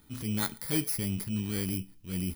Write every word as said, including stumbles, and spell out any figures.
something that coaching can really, really